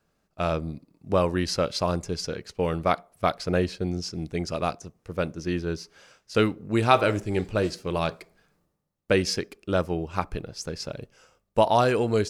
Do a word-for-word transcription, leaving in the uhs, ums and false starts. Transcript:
um, well-researched scientists that explore vac- vaccinations and things like that to prevent diseases. So we have everything in place for like basic level happiness, they say. But I almost